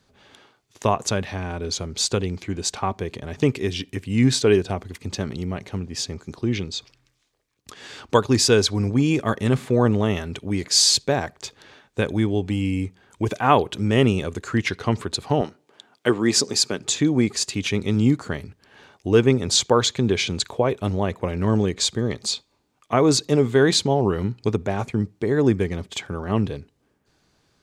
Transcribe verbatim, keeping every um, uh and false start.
thoughts I'd had as I'm studying through this topic. And I think as, if you study the topic of contentment, you might come to these same conclusions. Barclay says, when we are in a foreign land, we expect that we will be without many of the creature comforts of home. I recently spent two weeks teaching in Ukraine, living in sparse conditions quite unlike what I normally experience. I was in a very small room with a bathroom barely big enough to turn around in.